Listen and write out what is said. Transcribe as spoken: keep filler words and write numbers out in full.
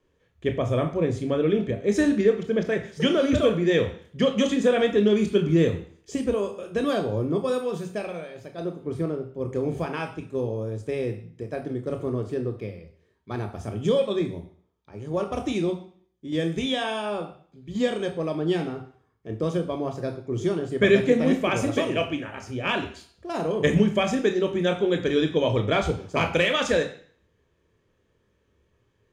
que pasarán por encima del Olimpia. Ese es el video que usted me está... Sí, yo no he visto pero... el video. Yo, yo sinceramente no he visto el video. Sí, pero de nuevo, no podemos estar sacando conclusiones porque un fanático esté detrás del micrófono diciendo que van a pasar. Yo lo digo, hay que jugar el partido y el día viernes por la mañana, entonces vamos a sacar conclusiones. Pero es que es muy fácil venir a opinar así, Alex. Claro. Es muy fácil venir a opinar con el periódico bajo el brazo. Atrévase a...